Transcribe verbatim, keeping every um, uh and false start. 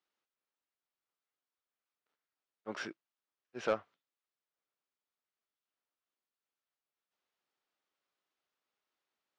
Donc c'est c'est ça.